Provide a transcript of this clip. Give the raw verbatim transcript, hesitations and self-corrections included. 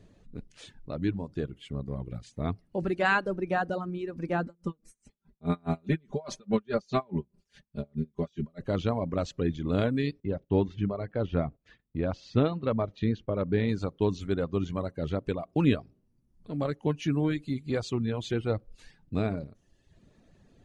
Lamir Monteiro, que te mandou um abraço, tá? Obrigada, obrigada, Lamir, obrigada a todos. A Aline Costa, bom dia, Saulo. A Aline Costa de Maracajá, um abraço para a Edilane e a todos de Maracajá. E a Sandra Martins, parabéns a todos os vereadores de Maracajá pela união. Tomara que continue, que, que essa união seja, né,